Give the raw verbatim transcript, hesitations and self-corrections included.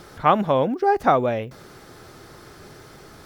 Come home right away.